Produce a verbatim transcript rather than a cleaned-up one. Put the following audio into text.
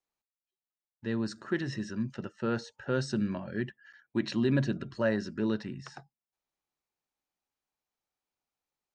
There was criticism for the first-person mode, which limited the player's abilities.